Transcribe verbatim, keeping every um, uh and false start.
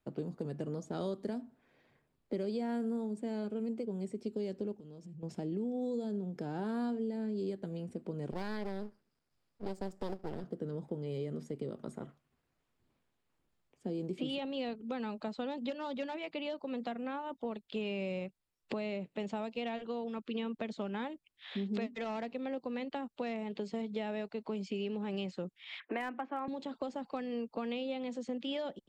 la tuvimos que meternos a otra. Pero ya no, o sea, realmente con ese chico ya tú lo conoces, no saluda, nunca habla y ella también se pone rara. Ya sabes todos los problemas que tenemos con ella, ya no sé qué va a pasar. Está bien Sí, difícil. amiga, bueno, casualmente yo no, yo no había querido comentar nada porque pues pensaba que era algo, una opinión personal, Ujú. pero ahora que me lo comentas, pues entonces ya veo que coincidimos en eso. Me han pasado muchas cosas con, con ella en ese sentido